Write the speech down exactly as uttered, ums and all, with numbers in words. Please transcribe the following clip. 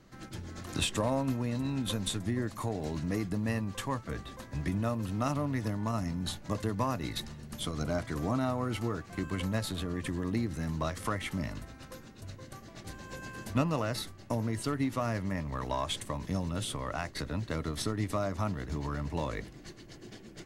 The strong winds and severe cold made the men torpid and benumbed not only their minds, but their bodies, so that after one hour's work, it was necessary to relieve them by fresh men. Nonetheless, only thirty-five men were lost from illness or accident out of thirty-five hundred who were employed.